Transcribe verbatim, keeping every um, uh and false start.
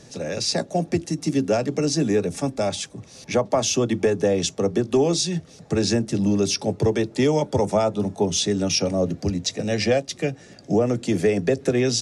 Essa é a competitividade brasileira, é fantástico. Já passou de B dez para B doze, o presidente Lula se comprometeu, aprovado no Conselho Nacional de Política Energética, o ano que vem B treze.